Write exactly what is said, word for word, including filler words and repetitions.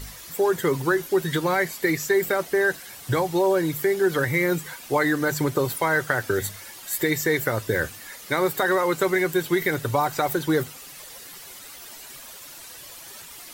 Forward to a great fourth of July. Stay safe out there. Don't blow any fingers or hands while you're messing with those firecrackers. Stay safe out there. Now let's talk about what's opening up this weekend at the box office. We have